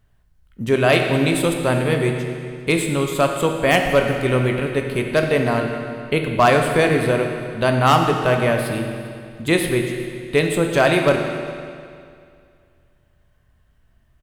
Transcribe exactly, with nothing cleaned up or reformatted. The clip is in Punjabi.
ਜੁਲਾਈ ਉੱਨੀ ਸੌ ਸਤੱਨਵੇਂ ਵਿੱਚ, ਇਸ ਨੂੰ ਸੱਤ ਸੌ ਪੈਂਹਠ ਵਰਗ ਕਿਲੋਮੀਟਰ ਦੇ ਖੇਤਰ ਦੇ ਨਾਲ ਇੱਕ ਬਾਇਓਸਫੀਅਰ ਰਿਜ਼ਰਵ ਦਾ ਨਾਮ ਦਿੱਤਾ ਗਿਆ ਸੀ, ਜਿਸ ਵਿੱਚ ਤਿੰਨ ਸੌ ਚਾਲ੍ਹੀ ਵਰਗ